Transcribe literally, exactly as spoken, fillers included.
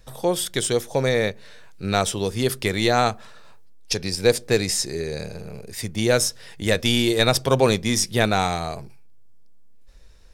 και σου εύχομαι να σου δοθεί ευκαιρία και της δεύτερης ε, θητείας, γιατί ένας προπονητής για να